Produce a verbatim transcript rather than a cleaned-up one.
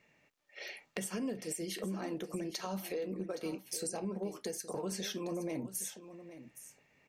Es handelte sich um einen Dokumentarfilm über den Zusammenbruch des russischen Monuments.